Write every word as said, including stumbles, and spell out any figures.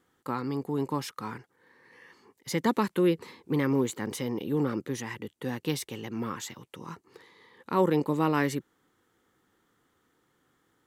voimakkaammin kuin koskaan. Se tapahtui, minä muistan sen junan pysähdyttyä keskelle maaseutua. Aurinko valaisi